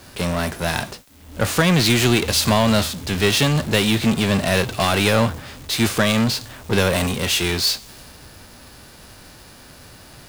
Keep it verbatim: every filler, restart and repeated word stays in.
like that. A frame is usually a small enough division that you can even edit audio to frames without any issues.